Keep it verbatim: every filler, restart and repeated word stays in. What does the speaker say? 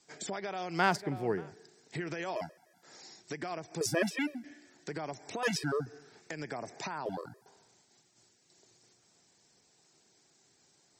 So I got to unmask them for you. Here they are. The God of possession, the God of pleasure, and the God of power.